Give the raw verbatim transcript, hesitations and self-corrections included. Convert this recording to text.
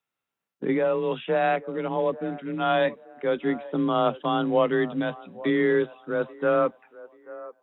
We got a little shack we're going to haul up in for tonight. Go drink some uh, fun, watery domestic beers, rest up.